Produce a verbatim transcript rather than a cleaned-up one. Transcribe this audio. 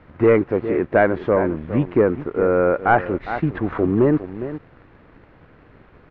Ik denk dat je tijdens zo'n weekend uh, eigenlijk ziet hoeveel mensen